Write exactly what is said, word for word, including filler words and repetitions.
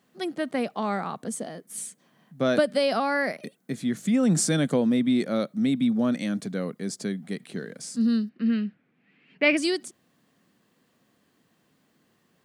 think that they are opposites. But, but they are. If you're feeling cynical, maybe uh, maybe one antidote is to get curious. Mm-hmm, mm-hmm. Yeah, because you would.